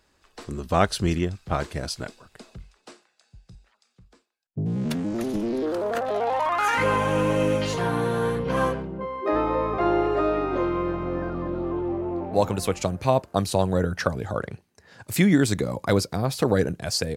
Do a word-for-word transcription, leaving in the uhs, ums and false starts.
from the Vox Media Podcast Network. Welcome to Switched on Pop. I'm songwriter Charlie Harding. A few years ago, I was asked to write an essay